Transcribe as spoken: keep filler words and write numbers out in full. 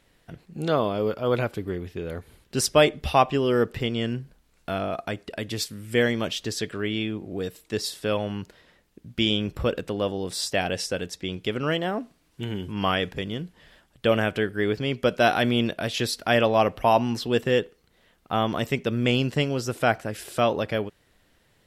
No, I, w- I would have to agree with you there. Despite popular opinion, uh, I, I just very much disagree with this film being put at the level of status that it's being given right now. Mm-hmm. My opinion. Don't have to agree with me, but that, I mean, I just, I had a lot of problems with it. Um, I think the main thing was the fact I felt like I was